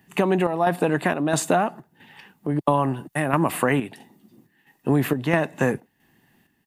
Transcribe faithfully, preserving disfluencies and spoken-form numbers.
come into our life that are kind of messed up, we're going, man, I'm afraid. And we forget that